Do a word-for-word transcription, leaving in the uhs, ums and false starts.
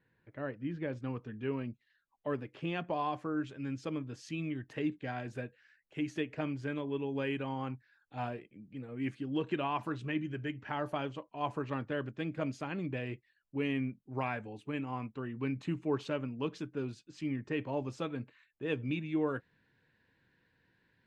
Like, all right, these guys know what they're doing. Are the camp offers and then some of the senior tape guys that K-State comes in a little late on. Uh, you know, if you look at offers, maybe the big Power Five offers aren't there, but then comes signing day when Rivals, when On Three, when two forty-seven looks at those senior tape, all of a sudden they have meteoric